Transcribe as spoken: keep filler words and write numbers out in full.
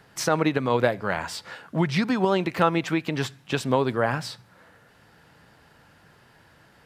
somebody to mow that grass. Would you be willing to come each week and just, just mow the grass?